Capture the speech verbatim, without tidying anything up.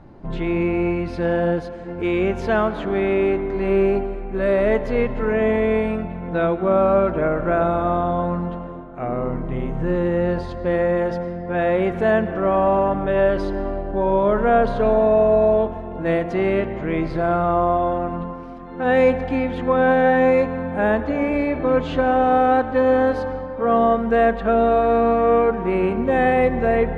Jesus, it sounds sweetly, let it ring the world around. Only this bears faith and promise for us all, let it resound. Hate gives way and evil shudders from that holy name they